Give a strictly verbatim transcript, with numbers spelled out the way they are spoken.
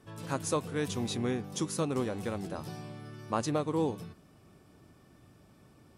각 서클의 중심을 축선으로 연결합니다. 마지막으로